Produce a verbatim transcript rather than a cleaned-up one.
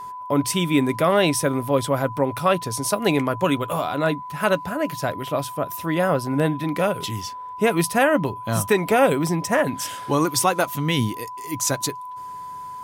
on T V, and the guy said on the voice, well, I had bronchitis, and something in my body went, oh, and I had a panic attack, which lasted for like three hours, and then it didn't go. Jeez. Yeah, it was terrible. Yeah. It just didn't go. It was intense. Well, it was like that for me, except it...